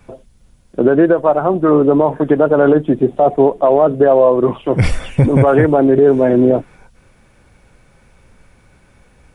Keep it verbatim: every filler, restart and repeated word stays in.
د دې لپاره هم جوړ زما خو چې دا کله چې تاسو आवाज بیا واورو نو باغې باندې ډیر مې